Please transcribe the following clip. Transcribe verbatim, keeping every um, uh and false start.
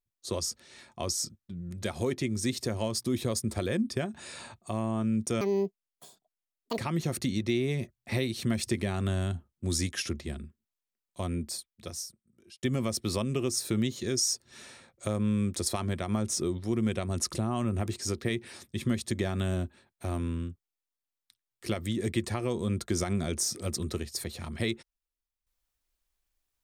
so aus, aus der heutigen Sicht heraus durchaus ein Talent, ja. Und äh, kam ich auf die Idee, hey, ich möchte gerne Musik studieren. Und dass Stimme was Besonderes für mich ist, ähm, das war mir damals, wurde mir damals klar. Und dann habe ich gesagt, hey, ich möchte gerne ähm, Klavier, Gitarre und Gesang als, als Unterrichtsfächer haben. Hey,